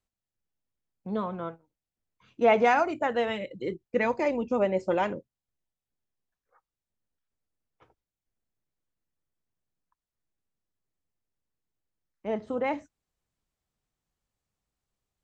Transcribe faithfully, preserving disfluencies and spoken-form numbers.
No, no, no. Y allá ahorita debe, de- creo que hay muchos venezolanos. El sur es,